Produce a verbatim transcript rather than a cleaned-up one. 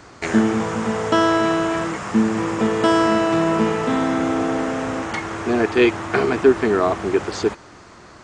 Then I take my third finger off and get the sixth.